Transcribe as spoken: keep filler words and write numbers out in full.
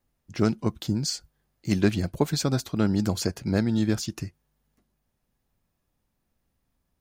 Johns Hopkins, et il devient professeur d'astronomie dans cette même université.